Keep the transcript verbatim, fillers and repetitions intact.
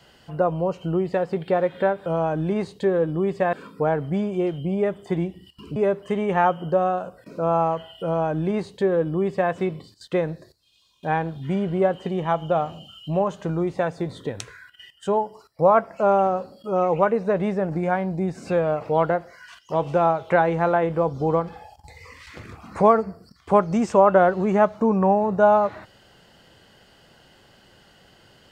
The most Lewis acid character, uh, least uh, Lewis acid, where B F three, B F three have the uh, uh, least uh, Lewis acid strength, and B B R three have the most Lewis acid strength. So what uh, uh, what is the reason behind this uh, order of the trihalide of boron? For for this order, we have to know the